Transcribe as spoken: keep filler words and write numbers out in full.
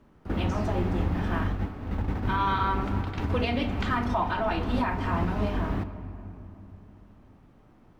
เอ็มต้องใจเย็นนะคะคุณเอ็มได้ทานของอร่อยที่อยากทานบ้างไหมคะ